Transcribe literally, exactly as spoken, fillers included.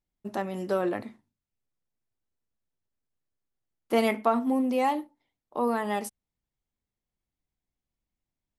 mil dólares. Tener paz mundial o ganar